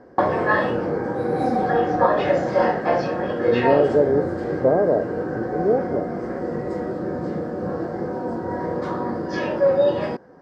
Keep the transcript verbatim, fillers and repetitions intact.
Меня зовут Сара. Можно?